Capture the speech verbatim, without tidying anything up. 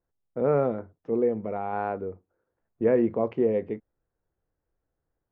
Ah, tô lembrado. E aí, qual que é? Que...